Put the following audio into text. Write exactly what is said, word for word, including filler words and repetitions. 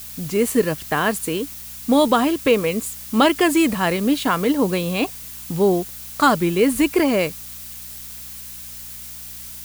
جس رفتار سے موبائل پیمنٹس مرکزی دھارے میں شامل ہو گئی ہیں وہ قابل ذکر ہے۔